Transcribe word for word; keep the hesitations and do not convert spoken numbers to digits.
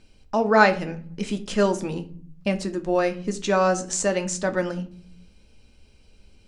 "I'll ride him, if he kills me," answered the boy, his jaws setting stubbornly.